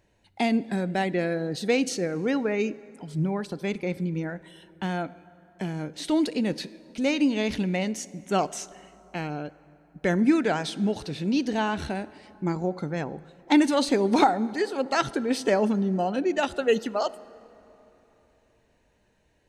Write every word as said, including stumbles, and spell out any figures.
En uh, bij de Zweedse Railway, of Noors, dat weet ik even niet meer, uh, uh, stond in het kledingreglement dat uh, Bermuda's mochten ze niet dragen, maar rokken wel. En het was heel warm, dus wat dachten de stel van die mannen? Die dachten, weet je wat?